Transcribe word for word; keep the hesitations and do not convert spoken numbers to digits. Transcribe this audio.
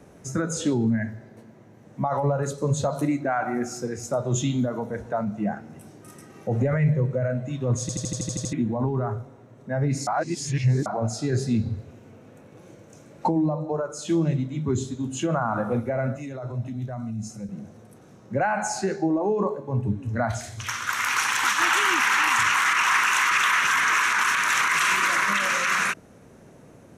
Amministrazione, ma con la responsabilità di essere stato sindaco per tanti anni. Ovviamente ho garantito al sindaco, qualora ne avesse qualsiasi collaborazione di tipo istituzionale per garantire la continuità amministrativa. Grazie, buon lavoro e buon tutto. Grazie.